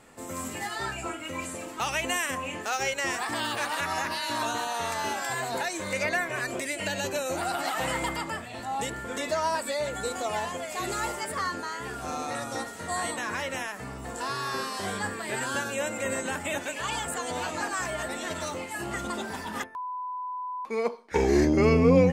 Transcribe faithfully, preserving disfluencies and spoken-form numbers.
Okay na! Okay na! uh, ay, teka lang, ang dilim talaga. dito, dito ka kasi, dito ka. Sana ako kasama. Uh, ay na, ay na. Ay! Ganun lang yun, ganun lang yun. Ay, ang sakit na malayan.